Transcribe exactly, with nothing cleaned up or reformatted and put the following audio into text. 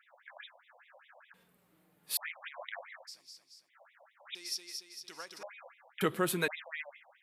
to a person that